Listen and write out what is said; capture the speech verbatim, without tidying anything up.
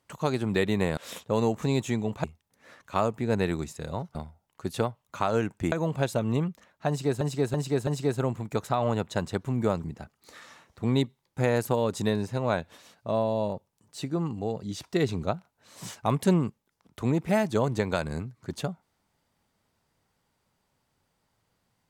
촉촉하게 좀 내리네요. 자, 오늘 오프닝의 주인공 파... 가을비가 내리고 있어요. 어, 그렇죠? 가을비. 팔공팔삼 님 한식에서 한식에서 한식에서 한식의 새로운 품격 상원 협찬 제품 교환입니다. 독립해서 지내는 생활. 어, 지금 뭐 이십 대이신가? 아무튼 독립해야죠. 언젠가는. 그렇죠?